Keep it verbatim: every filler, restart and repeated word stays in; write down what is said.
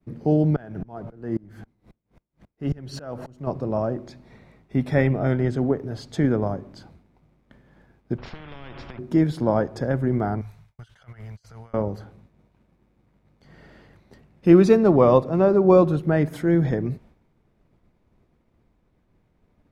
all men might believe. He himself was not the light. He came only as a witness to the light. The true light that gives light to every man was coming into the world. He was in the world, and though the world was made through him,